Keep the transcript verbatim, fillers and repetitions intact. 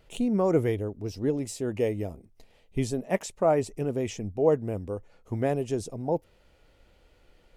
Key motivator was really Sergey Young. He's an X Prize Innovation Board member who manages a multi